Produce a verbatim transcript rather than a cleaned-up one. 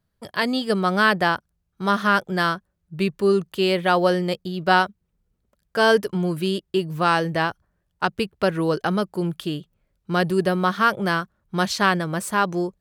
ꯑꯅꯤꯒ ꯃꯉꯥꯗ ꯃꯍꯥꯛꯅ ꯕꯤꯄꯨꯜ ꯀꯦ ꯔꯥꯋꯜꯅ ꯏꯕ ꯀꯜꯠ ꯃꯨꯚꯤ ꯏꯛꯕꯥꯜꯗ ꯑꯄꯤꯛꯄ ꯔꯣꯜ ꯑꯃ ꯀꯨꯝꯈꯤ, ꯃꯗꯨꯗ ꯃꯍꯥꯛꯅ ꯃꯁꯥꯅ ꯃꯁꯥꯕꯨ